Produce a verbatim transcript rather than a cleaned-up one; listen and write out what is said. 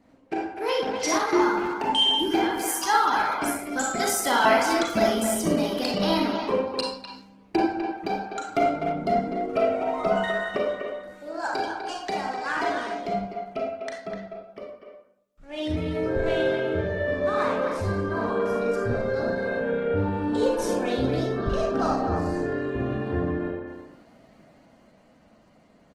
Great job! You have stars. Put the stars in place to make an animal. Look, it's a lion. Ring, ring. I suppose it's a balloon. It's raining pickles.